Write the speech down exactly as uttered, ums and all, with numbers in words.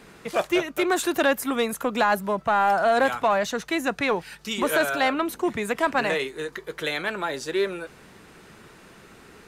Ti, ti imaš tudi rad slovensko glasbo, pa uh, rad ja. poješ, še kaj zapel? Boste uh, s Klemnom skupaj, zakaj pa ne? Lej, Klemen ima izremen